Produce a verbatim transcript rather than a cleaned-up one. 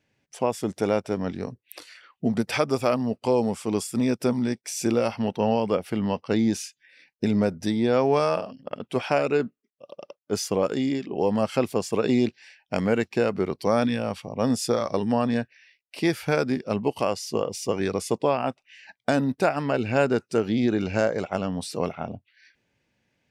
فاصل ثلاثة مليون، وبنتحدث عن مقاومة فلسطينية تملك سلاح متواضع في المقاييس المادية وتحارب إسرائيل وما خلف إسرائيل، أمريكا، بريطانيا، فرنسا، ألمانيا. كيف هذه البقعة الصغيرة استطاعت أن تعمل هذا التغيير الهائل على مستوى العالم؟